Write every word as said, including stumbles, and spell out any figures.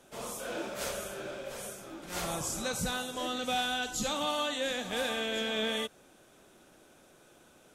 نسل سلمان بچه های